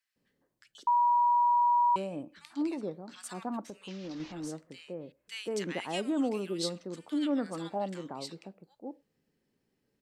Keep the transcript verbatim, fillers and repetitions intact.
네. 한국에서 가상화폐 붐이 엄청 일었을 때 그때 이제 알게 모르게 이런 식으로 큰돈을 버는 사람들이 나오기 시작했고